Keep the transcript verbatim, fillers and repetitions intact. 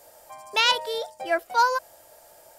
Maggie, you're full of...